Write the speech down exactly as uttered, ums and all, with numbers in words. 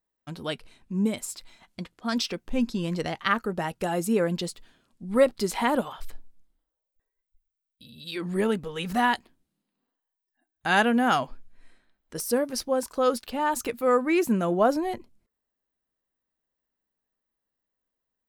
like missed, and punched her pinky into that acrobat guy's ear and just ripped his head off. You really believe that? I don't know. The service was closed casket for a reason, though, wasn't it?